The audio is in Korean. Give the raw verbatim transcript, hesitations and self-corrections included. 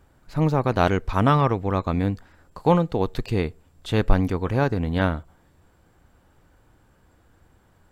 상사가 나를 반항하러 몰아가면 그거는 또 어떻게 재반격을 해야 되느냐?